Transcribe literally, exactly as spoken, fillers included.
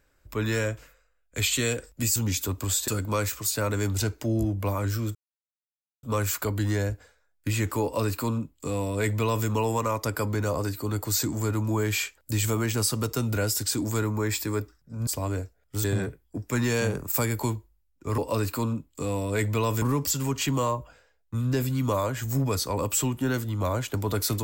úplně ještě víc umíš to prostě, to, jak máš prostě, já nevím, řepu, blážu, máš v kabině, víš, jako a teďkon, uh, jak byla vymalovaná ta kabina a teďkon jako si uvědomuješ, když vemeš na sebe ten dres, tak si uvědomuješ ty ve Slávě. Prostě hmm. úplně hmm. fakt jako a teďkon, uh, jak byla vymalovaná před očima, nevnímáš vůbec, ale absolutně nevnímáš, nebo tak se to